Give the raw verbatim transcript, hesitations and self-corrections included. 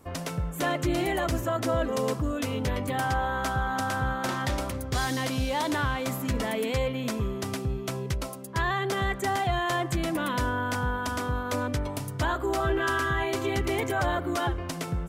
Satila kusogolo kulinyanja Manalia na Israeli Anataya ntima Pakuona Ejipito agua